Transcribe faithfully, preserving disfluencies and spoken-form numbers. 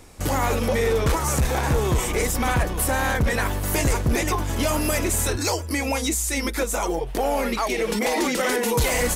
Problem is, it's my time and I feel it, nigga. Young Money, salute me when you see me, cause I was born to get a million. Burn gas